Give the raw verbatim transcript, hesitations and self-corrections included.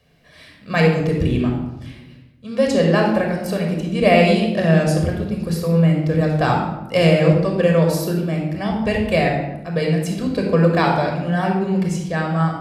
mai avute prima. Invece l'altra canzone che ti direi, eh, soprattutto in questo momento in realtà, è Ottobre Rosso di Mecna, perché, vabbè, innanzitutto è collocata in un album che si chiama